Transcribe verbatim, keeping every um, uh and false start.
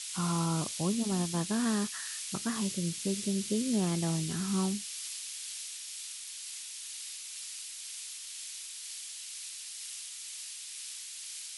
Ờ, ủa nhưng mà bà có ha- bà có hay thường xuyên trang trí nhà đồ nọ không?